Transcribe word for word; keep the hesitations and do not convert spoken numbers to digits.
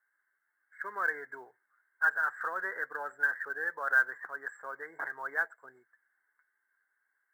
شماره دو، از افراد ابراز نشده با روش‌های ساده‌ای حمایت کنید.